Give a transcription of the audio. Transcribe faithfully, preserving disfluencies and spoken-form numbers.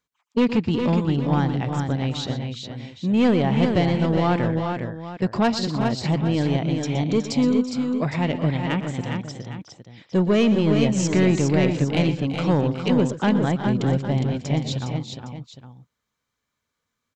There could be only one explanation. Nelia had been in the water. The question was, had Nelia intended to, or had it been an accident? The way Nelia scurried away from anything cold, it was unlikely to have been intentional.